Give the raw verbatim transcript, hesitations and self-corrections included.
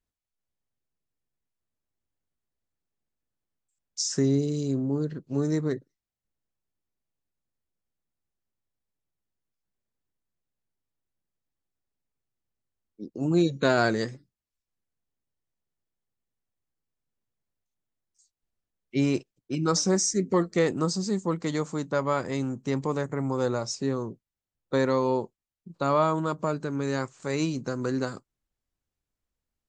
Sí, muy, muy divertido. Muy Italia. Y, y no sé si porque, no sé si porque yo fui, estaba en tiempo de remodelación, pero estaba una parte media feíta, en verdad.